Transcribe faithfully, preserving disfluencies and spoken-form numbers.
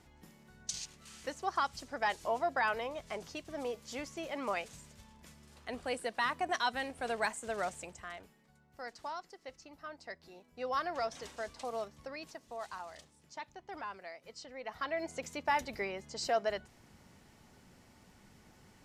This will help to prevent over-browning and keep the meat juicy and moist. And place it back in the oven for the rest of the roasting time. For a twelve to fifteen pound turkey, you'll want to roast it for a total of three to four hours. Check the thermometer. It should read one hundred sixty-five degrees to show that it's